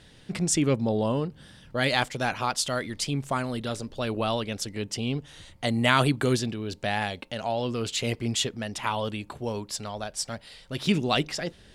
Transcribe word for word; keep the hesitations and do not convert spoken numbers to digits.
Conceive of Malone, right? After that hot start, your team finally doesn't play well against a good team, and now he goes into his bag and all of those championship mentality quotes and all that stuff. Like he likes, I